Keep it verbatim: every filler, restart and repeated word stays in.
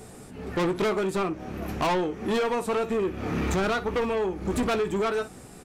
पवित्र करिछन। आउ ई अवसर थी छेरा कुटुंब कुचिपाली जुगार